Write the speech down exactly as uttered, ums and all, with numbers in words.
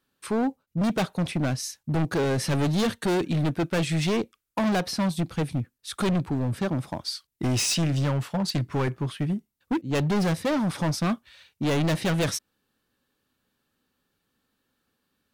faux ni par contumace. Donc euh, ça veut dire qu'il ne peut pas juger en l'absence du prévenu, ce que nous pouvons faire en France. Et s'il vient en France, il pourrait être poursuivi ? Oui, il y a deux affaires en France. Hein. Il y a une affaire Versailles